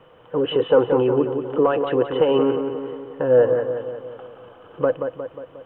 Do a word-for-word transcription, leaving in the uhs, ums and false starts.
which is something you would like to attain, uh, but